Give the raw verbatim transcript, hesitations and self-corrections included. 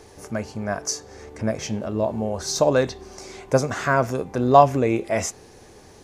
making that connection a lot more solid. It doesn't have the lovely